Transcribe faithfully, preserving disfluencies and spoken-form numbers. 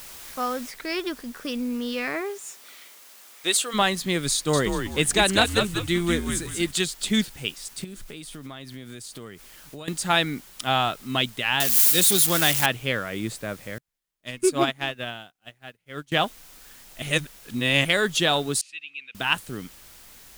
Phone screen, you can clean mirrors. This reminds me of a story. story. It's got it's nothing, got nothing to do with, with it. Just toothpaste. Toothpaste reminds me of this story. One time, uh, my dad. This was when I had hair. I used to have hair, and so I had uh, I had hair gel. And the hair gel was sitting in the bathroom,